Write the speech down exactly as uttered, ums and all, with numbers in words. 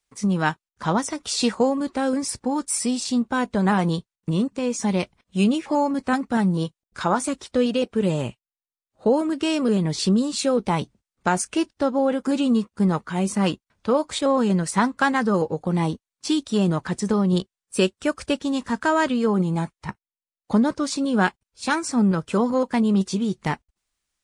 つには川崎市ホームタウンスポーツ推進パートナーに認定され、ユニフォーム短パンに川崎と入れプレー。ホームゲームへの市民招待、バスケットボールクリニックの開催、トークショーへの参加などを行い、地域への活動に積極的に関わるようになった。この年にはシャンソンの強豪化に導いた。